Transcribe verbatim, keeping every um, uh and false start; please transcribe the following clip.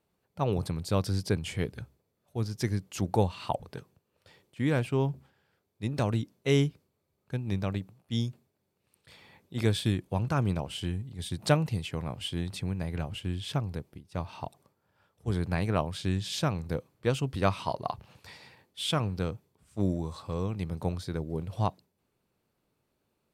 但我怎么知道这是正确的，或是这个足够好的？举例来说，领导力 A 跟领导力 B， 一个是王大明老师，一个是张田雄老师，请问哪一个老师上的比较好？或者哪一个老师上的，不要说比较好啦，上的符合你们公司的文化？